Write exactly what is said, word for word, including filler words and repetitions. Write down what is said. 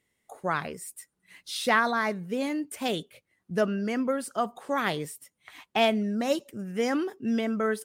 Christ. Shall I then take the members of Christ and make them members